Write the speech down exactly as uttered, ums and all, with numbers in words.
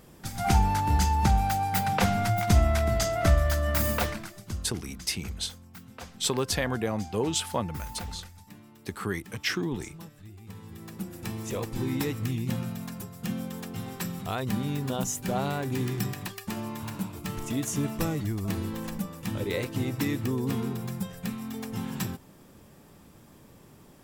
to lead teams. So let's hammer down those fundamentals to create a true lead. Теплые дни, они настали, птицы поют, реки бегут.